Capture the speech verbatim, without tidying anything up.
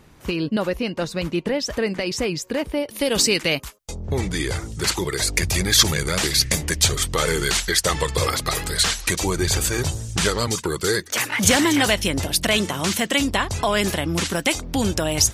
novecientos veintitrés, treinta y seis, trece, cero siete. Un día descubres que tienes humedades en techos, paredes, están por todas partes. ¿Qué puedes hacer? Llama a Murprotec. Llama, llama al novecientos treinta, once treinta o entra en murprotec punto es.